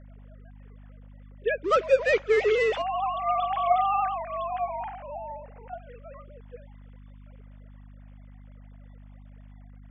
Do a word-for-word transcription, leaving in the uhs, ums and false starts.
Look at victory!